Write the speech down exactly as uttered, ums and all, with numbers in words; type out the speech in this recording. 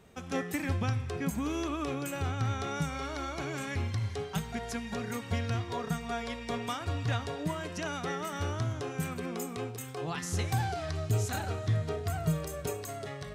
Kau terbang ke bulan, aku cemburu bila orang lain memandang wajahmu. Wasik, ser.